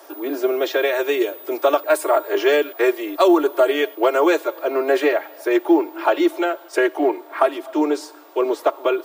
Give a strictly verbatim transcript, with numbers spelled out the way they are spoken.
ويلزم المشاريع هذه تنطلق أسرع الأجال. هذه أول الطريق، وأنا واثق أن النجاح سيكون حليفنا، سيكون حليف تونس والمستقبل